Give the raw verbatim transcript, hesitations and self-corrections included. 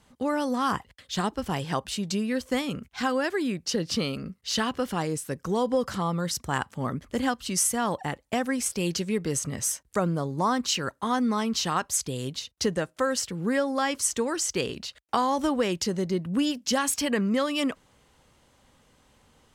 or a lot, Shopify helps you do your thing, however you cha-ching. Shopify is the global commerce platform that helps you sell at every stage of your business. From the launch your online shop stage to the first real-life store stage, all the way to the did we just hit a million